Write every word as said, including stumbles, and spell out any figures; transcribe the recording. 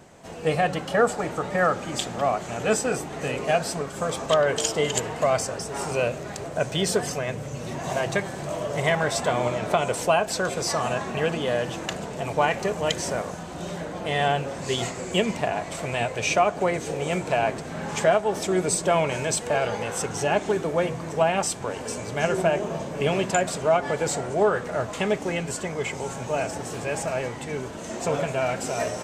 They had to carefully prepare a piece of rock. Now this is the absolute first part stage of the process. This is a, a piece of flint, and I took a hammer stone and found a flat surface on it near the edge and whacked it like so. And the impact from that, the shock wave from the impact, traveled through the stone in this pattern. It's exactly the way glass breaks. As a matter of fact, the only types of rock where this will work are chemically indistinguishable from glass. This is S i O two, silicon dioxide.